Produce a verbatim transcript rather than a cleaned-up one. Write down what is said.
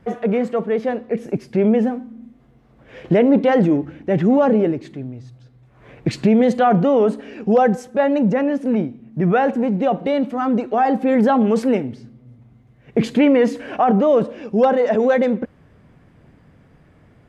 against oppression, it's extremism. Let me tell you that who are real extremists. Extremists are those who are spending generously the wealth which they obtain from the oil fields of Muslims. Extremists are those who are who had